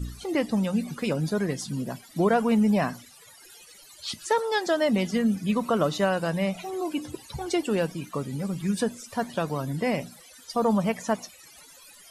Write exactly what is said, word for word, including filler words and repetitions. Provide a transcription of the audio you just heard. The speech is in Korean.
푸틴 대통령이 국회 연설을 했습니다. 뭐라고 했느냐? 십삼 년 전에 맺은 미국과 러시아 간의 핵무기 통제 조약이 있거든요. 뉴스타트라고 하는데 서로 뭐 핵사